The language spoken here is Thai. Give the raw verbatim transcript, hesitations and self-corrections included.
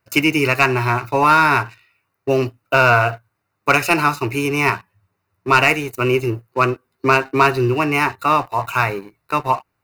คิดดีๆแล้วกันนะฮะเพราะว่าวงเอ่อโปรดักชันเฮาส์ของพี่เนี่ยมาได้ดีวันนี้ถึงวันมามาถึงทุกวันเนี้ยก็เพราะใครก็เพราะ